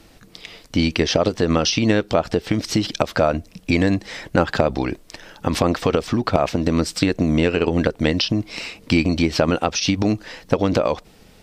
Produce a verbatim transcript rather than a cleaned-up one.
Die gescharterte Maschine brachte fünfzig AfghanInnen nach Kabul. Am Frankfurter Flughafen demonstrierten mehrere hundert Menschen gegen die Sammelabschiebung, darunter auch